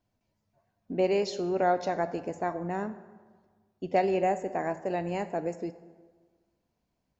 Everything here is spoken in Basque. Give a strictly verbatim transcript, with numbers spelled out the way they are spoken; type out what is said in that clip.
Bere sudur-ahotsagatik ezaguna, italieraz eta gaztelaniaz abestu izan da.